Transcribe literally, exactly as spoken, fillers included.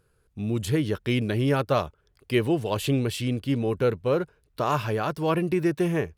مجھے یقین نہیں آتا کہ وہ واشنگ مشین کی موٹر پر تا حیات وارنٹی دیتے ہیں۔